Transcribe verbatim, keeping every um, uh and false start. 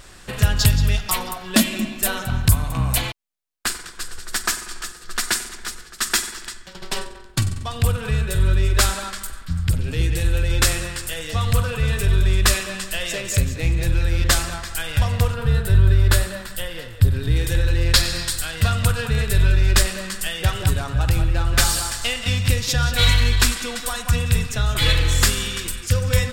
Check me out later. Uh-uh. Bang woodly diddly da, diddly diddly da, bang woodly diddly da, sing sing ding diddly da, bang woodly diddly da, diddly diddly da, bang woodly diddly da, dang dang ba ding dang dang. Education is the key to fighting literacy. So when